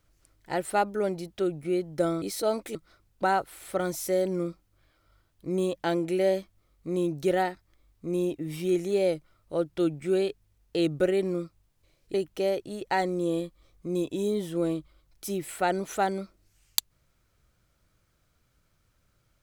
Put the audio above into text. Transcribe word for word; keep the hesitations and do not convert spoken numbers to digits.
Alpha blondy to jouer dans isoncle pas français nous ni anglais ni gra ni vielie to jouer hébreu nous eke i anie ni inzoin ti fanu fanu.